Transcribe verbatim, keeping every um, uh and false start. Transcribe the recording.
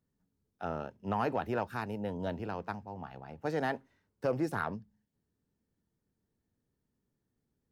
เอ่อน้อยกว่าที่เราคาดนิดนึงเงินที่เราตั้งเป้าหมายไว้เพราะฉะนั้นเทอมที่สาม